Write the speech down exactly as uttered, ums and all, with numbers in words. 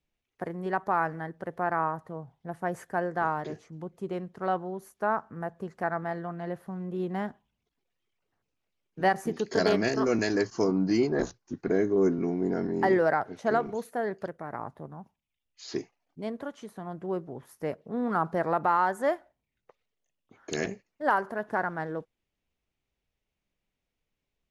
Prendi la panna, il preparato, la fai scaldare, ci butti dentro la busta, metti il caramello nelle fondine, versi Il tutto caramello dentro. nelle fondine, ti prego, illuminami. Allora, c'è la perché- busta del preparato, no? Sì, Dentro ci sono due buste, una per la base, ok. l'altra è caramello.